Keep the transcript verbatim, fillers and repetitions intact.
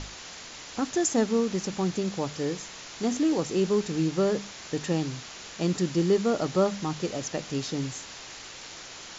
After several disappointing quarters, Nestle was able to revert the trend and to deliver above market expectations.